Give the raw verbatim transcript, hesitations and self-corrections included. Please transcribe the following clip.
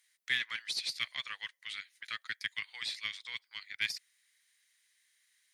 Bill valmistas ta adrakorpuse, mida hakati kolhoosis lausa tootma ja testima.